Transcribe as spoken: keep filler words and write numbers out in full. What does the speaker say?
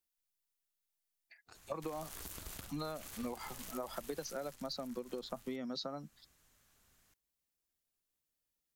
برضه آه، أنا لو ح لو حبيت أسألك مثلًا برضه يا صاحبي مثلًا